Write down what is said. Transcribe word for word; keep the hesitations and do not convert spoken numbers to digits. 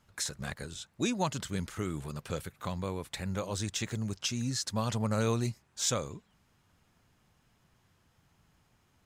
At Macca's, we wanted to improve on the perfect combo of tender Aussie chicken with cheese, tomato and aioli. So